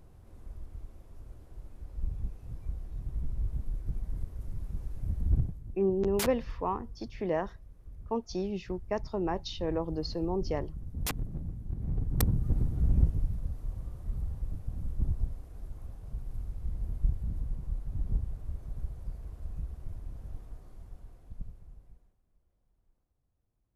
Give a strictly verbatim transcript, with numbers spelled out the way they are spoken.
Une nouvelle fois titulaire, Conti joue quatre matchs lors de ce mondial.